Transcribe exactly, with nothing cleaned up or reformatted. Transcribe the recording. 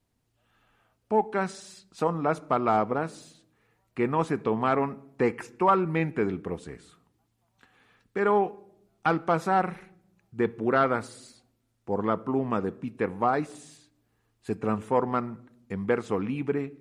Pocas son las palabras que no se tomaron textualmente del proceso, pero al pasar depuradas por la pluma de Peter Weiss, se transforman en verso libre